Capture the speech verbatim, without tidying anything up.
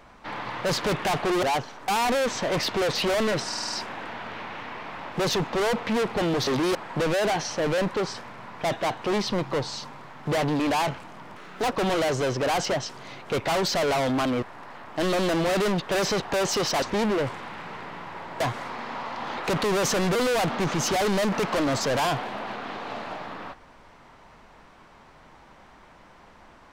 espectaculares explosiones de su propio combustible, de veras eventos cataclísmicos de admirar, no como las desgracias que causa la humanidad, en donde mueren tres especies asibles, que tu desembuelo artificialmente conocerá.